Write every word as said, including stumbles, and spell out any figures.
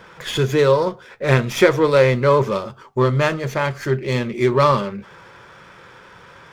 Seville and Chevrolet Nova were manufactured in Iran.